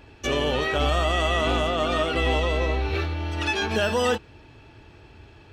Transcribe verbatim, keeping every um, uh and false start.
Sokára te vagy